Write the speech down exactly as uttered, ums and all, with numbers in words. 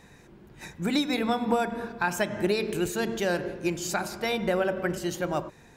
Will he be remembered as a great researcher in sustained development system of